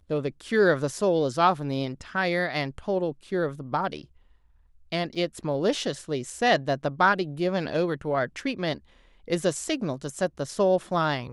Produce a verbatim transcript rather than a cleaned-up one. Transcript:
though the cure of the soul is often the entire and total cure of the body. And it's maliciously said that the body given over to our treatment is a signal to set the soul flying.